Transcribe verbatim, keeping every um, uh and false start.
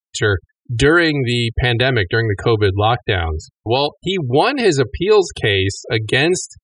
during the pandemic, during the COVID lockdowns. Well, he won his appeals case against